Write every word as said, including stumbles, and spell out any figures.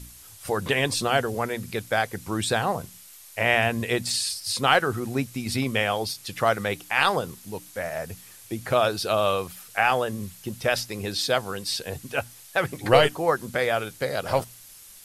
for Dan Snyder wanting to get back at Bruce Allen. And it's Snyder who leaked these emails to try to make Allen look bad because of Allen contesting his severance and uh, having to go right. to court and pay out of pay out. How